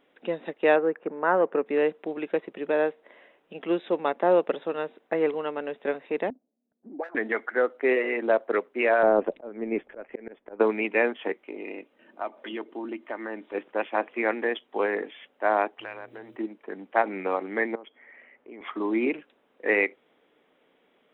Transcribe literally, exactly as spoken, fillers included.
que han saqueado y quemado propiedades públicas y privadas, incluso matado a personas, ¿hay alguna mano extranjera? Bueno, yo creo que la propia administración estadounidense que apoyó públicamente estas acciones, pues está claramente intentando al menos influir eh,